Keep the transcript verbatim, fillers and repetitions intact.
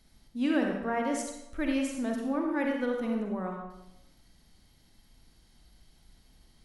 You are the brightest, prettiest, most warm-hearted little thing in the world.